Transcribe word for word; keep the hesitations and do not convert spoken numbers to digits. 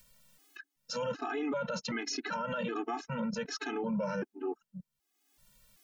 Es wurde vereinbart, dass die Mexikaner ihre Waffen und sechs Kanonen behalten durften.